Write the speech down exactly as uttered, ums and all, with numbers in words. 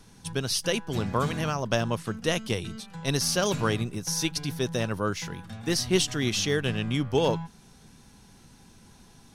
It's been a staple in Birmingham, Alabama for decades and is celebrating its sixty-fifth anniversary. This history is shared in a new book,